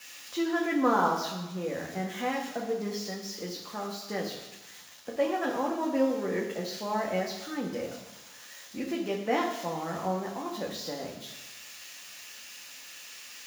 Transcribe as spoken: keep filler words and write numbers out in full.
two hundred miles from here, and half of the distance is across desert. But they have an automobile route as far as Pinedale. You could get that far on the auto stage.